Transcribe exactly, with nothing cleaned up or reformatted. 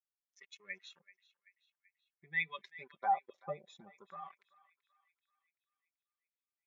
situation, we may want to think about the function of the bar.